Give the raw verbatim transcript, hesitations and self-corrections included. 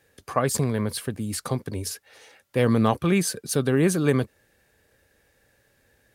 pricing limits for these companies. They're monopolies, so there is a limit